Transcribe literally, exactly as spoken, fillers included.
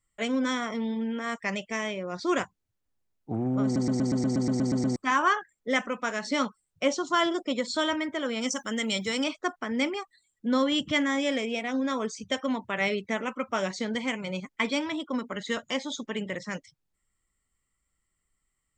en una, en una caneca de basura. O sea, Uh, estaba la propagación. Eso fue algo que yo solamente lo vi en esa pandemia. Yo en esta pandemia no vi que a nadie le dieran una bolsita como para evitar la propagación de gérmenes. Allá en México me pareció eso súper interesante.